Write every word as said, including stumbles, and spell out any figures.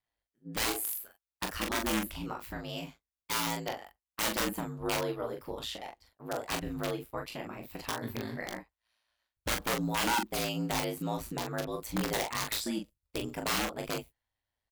this, a couple of things came up for me, and I've done some really, really cool shit. Really, I've been really fortunate in my photography mm-hmm. career. But the one thing that is most memorable to me that I actually think about, like I